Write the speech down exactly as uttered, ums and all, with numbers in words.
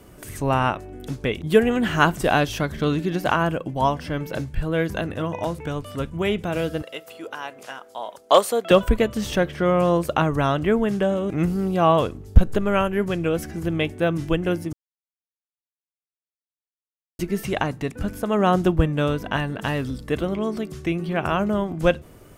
flat base. You don't even have to add structurals, you could just add wall trims and pillars and it'll all build to look way better than if you add at all. Also, don't forget the structurals around your windows. Mm-hmm, y'all, put them around your windows because they make them windows. As you can see, I did put some around the windows and I did a little like thing here. I don't know what